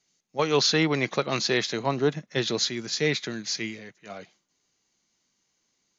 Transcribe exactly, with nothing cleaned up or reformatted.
What you'll see when you click on Sage two hundred is you'll see the Sage two hundred C A P I.